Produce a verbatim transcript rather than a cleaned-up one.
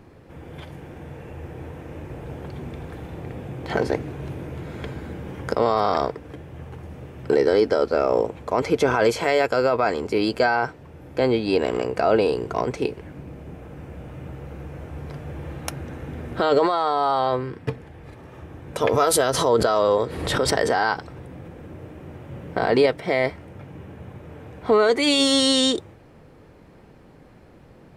長城。咁啊，嚟到呢度就港鐵最後列車，一九九八年至依家，跟住二零零九年港鐵。啊，咁啊，同翻上一套就做齊晒啦。啊，呢一 pair 係咪有啲